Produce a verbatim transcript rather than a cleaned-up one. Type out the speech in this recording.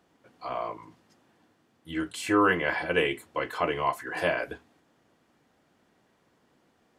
um, you're curing a headache by cutting off your head.